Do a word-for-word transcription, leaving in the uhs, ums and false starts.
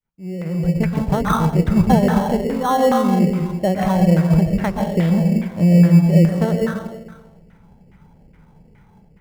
with that kind of protection, and uh, so it's